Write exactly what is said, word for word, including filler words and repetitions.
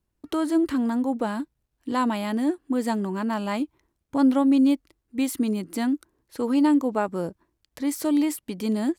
अट'जों थांनांगौबा लामायानो मोजां नङा नालाय पन्द्र मिनिट, बिस मिनिटजों सौहैनांगौबाबो थ्रिस सल्लिस बिदिनो